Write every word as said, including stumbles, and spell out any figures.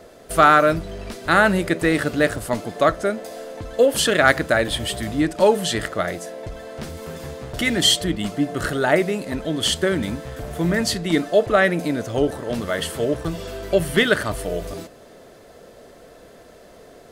varen, aanhikken tegen het leggen van contacten of ze raken tijdens hun studie het overzicht kwijt. Kinderstudie biedt begeleiding en ondersteuning voor mensen die een opleiding in het hoger onderwijs volgen of willen gaan volgen.